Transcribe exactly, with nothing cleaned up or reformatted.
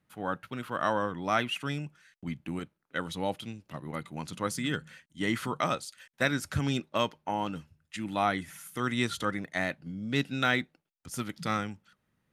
for our twenty-four hour live stream. We do it ever so often, probably like once or twice a year. Yay for us. That is coming up on July thirtieth, starting at midnight Pacific time.